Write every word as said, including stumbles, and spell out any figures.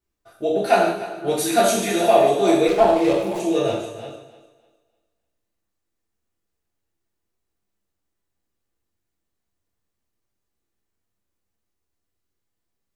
我不看，我只看数据的话，我都以为奥尼尔复出了呢。